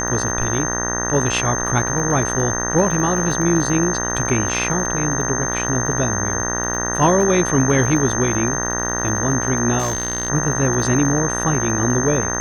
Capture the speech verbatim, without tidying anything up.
was a pity, for the sharp crack of a rifle brought him out of his musings to gaze sharply in the direction of the barrier, far away from where he was waiting, and wondering now whether there was any more fighting on the way.